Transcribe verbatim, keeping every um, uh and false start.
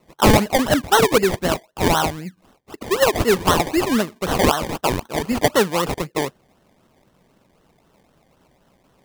Um, and, and part of it is that um, he has his house. He's in the, the car. He's got the worst of both